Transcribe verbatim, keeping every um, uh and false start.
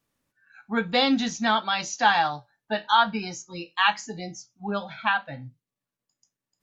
Revenge is not my style, but obviously accidents will happen.